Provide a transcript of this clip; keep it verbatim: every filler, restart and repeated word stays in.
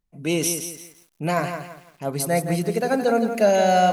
bis. Nah, habis naik bis itu kita kan turun ke